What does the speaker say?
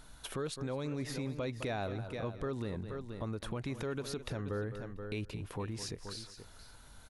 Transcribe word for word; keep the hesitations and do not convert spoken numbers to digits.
first knowingly seen by Gall of Berlin on the twenty-third of September, eighteen forty-six.